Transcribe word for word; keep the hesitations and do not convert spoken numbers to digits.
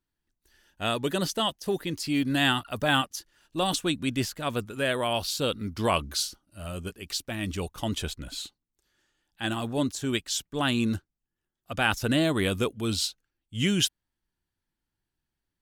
Uh, we're going to start talking to you now about, last week we discovered that there are certain drugs uh, that expand your consciousness. And I want to explain about an area that was used